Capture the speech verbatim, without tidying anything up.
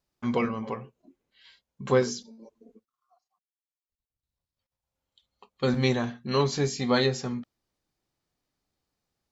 En polvo, en polvo. Pues, pues mira, no sé si vayas a